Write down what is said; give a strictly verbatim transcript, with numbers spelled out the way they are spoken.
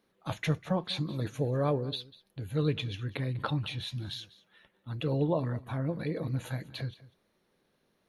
After approximately four hours, the villagers regain consciousness, and all are apparently unaffected.